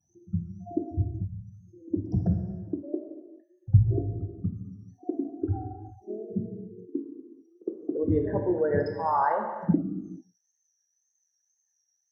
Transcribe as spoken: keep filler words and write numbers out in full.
It'll be a couple layers high.